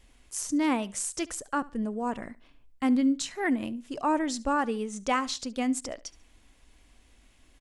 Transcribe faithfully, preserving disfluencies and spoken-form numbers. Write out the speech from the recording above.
Snag sticks up in the water, and in turning, the otter's body is dashed against it.